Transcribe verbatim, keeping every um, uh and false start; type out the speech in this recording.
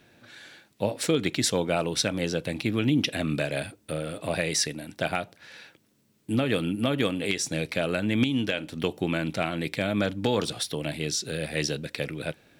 A földi kiszolgáló személyzeten kívül nincs embere a helyszínen, tehát nagyon, nagyon észnél kell lenni, mindent dokumentálni kell, mert borzasztó nehéz helyzetbe kerülhet.